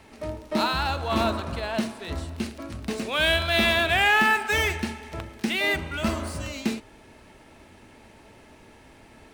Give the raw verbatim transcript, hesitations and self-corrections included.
I was a catfish swimming in the deep blue sea.